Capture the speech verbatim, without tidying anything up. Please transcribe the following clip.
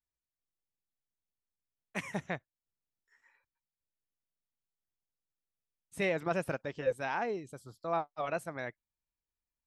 Sí, es más estrategia. Es, ay, se asustó, abrázame.